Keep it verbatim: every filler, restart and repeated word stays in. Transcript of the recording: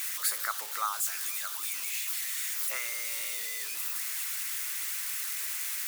forse il Capo Plaza nel duemilaquindici. E